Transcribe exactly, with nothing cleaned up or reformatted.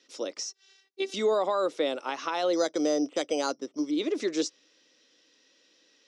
flicks. If you are a horror fan, I highly recommend checking out this movie, even if you're just